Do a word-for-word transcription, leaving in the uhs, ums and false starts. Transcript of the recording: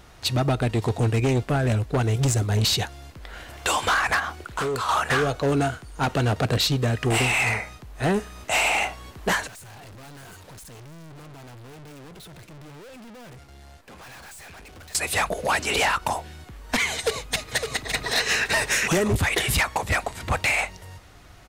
Chibaba katika Konde Gang pale alikuwa anaigiza maisha. Ndio maana akaona hiyo akaona hapa napata shida tu. Eh? Eh? Eh. Na sasa bwana kwa staili mambo yanavyoenda hiyo watu watakimbia wengi bale. Ndio maana akasema nipoteze vyangu kwa ajili yako. Yaani faida vyako vyangu vipotee.